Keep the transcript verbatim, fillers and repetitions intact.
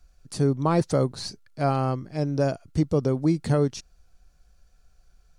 to my folks um, and the people that we coach